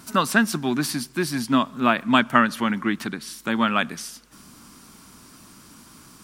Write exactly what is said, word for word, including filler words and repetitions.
It's not sensible. This is this is not like, my parents won't agree to this. They won't like this.